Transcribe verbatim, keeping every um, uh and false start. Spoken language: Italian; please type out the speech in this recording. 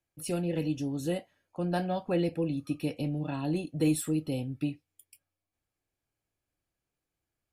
Lezioni religiose, condannò quelle politiche e morali dei suoi tempi.